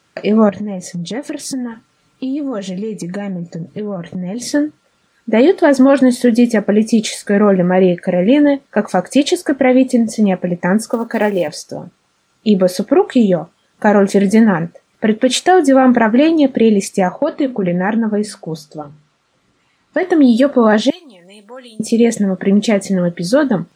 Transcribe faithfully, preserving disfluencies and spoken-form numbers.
и лорд Нельсон Джефферсона и его же леди Гамильтон и лорд Нельсон дают возможность судить о политической роли Марии Каролины как фактической правительницы Неаполитанского королевства, ибо супруг ее, король Фердинанд, предпочитал делам правления прелести охоты и кулинарного искусства. В этом ее положении наиболее интересным и примечательным эпизодом